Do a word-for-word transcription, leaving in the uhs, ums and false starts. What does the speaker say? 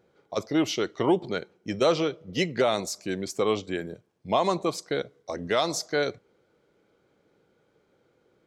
открывшая крупное и даже гигантские месторождения – Мамонтовское, Аганское.